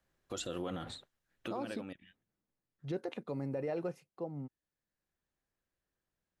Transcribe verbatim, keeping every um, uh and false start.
Cosas buenas. ¿Tú qué No, me sí, recomiendas? yo te recomendaría algo así como